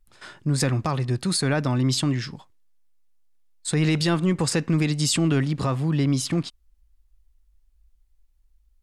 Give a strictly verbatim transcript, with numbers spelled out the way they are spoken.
Nous allons parler de tout cela dans l'émission du jour. Soyez les bienvenus pour cette nouvelle édition de Libre à vous, l'émission qui